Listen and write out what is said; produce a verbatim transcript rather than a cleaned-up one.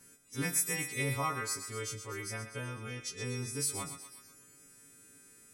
Let's take a harder situation, for example, which is this one.